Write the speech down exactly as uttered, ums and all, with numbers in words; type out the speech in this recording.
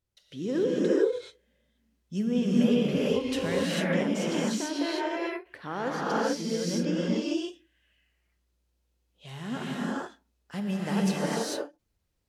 Dispute? You mean make people turn against each other? Cause disunity? Yeah, I mean, that's what